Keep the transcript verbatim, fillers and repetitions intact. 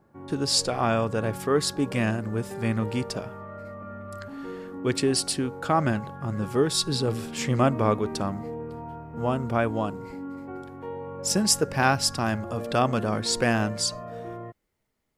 to the style that I first began with Venugita, which is to comment on the verses of Srimad Bhagavatam one by one. Since the pastime of Damodar spans